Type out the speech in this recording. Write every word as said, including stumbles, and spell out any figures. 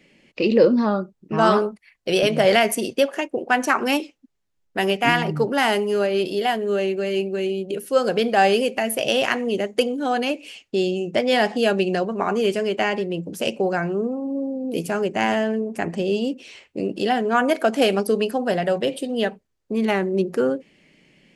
kỹ lưỡng hơn đó. Vâng, tại vì Ừ. em thấy là chị tiếp khách cũng quan trọng ấy. Và người ta lại cũng Ừ. là người, ý là người người người địa phương ở bên đấy, người ta sẽ ăn, người ta tinh hơn ấy. Thì tất nhiên là khi mà mình nấu một món gì để cho người ta thì mình cũng sẽ cố gắng để cho người ta cảm thấy, ý là ngon nhất có thể, mặc dù mình không phải là đầu bếp chuyên nghiệp. Nên là mình cứ